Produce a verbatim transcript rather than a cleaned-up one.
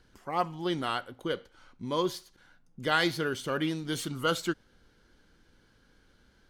Probably not equipped. Most guys that are starting this investor